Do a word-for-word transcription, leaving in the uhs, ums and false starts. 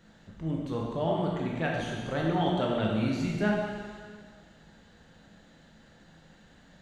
punto com, cliccate su prenota una visita